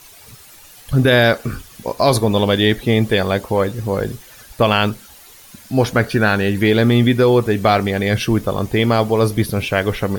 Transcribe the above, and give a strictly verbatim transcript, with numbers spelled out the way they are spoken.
De azt gondolom egyébként tényleg, hogy, hogy talán most megcsinálni egy véleményvideót, egy bármilyen ilyen súlytalan témából, az biztonságosabb,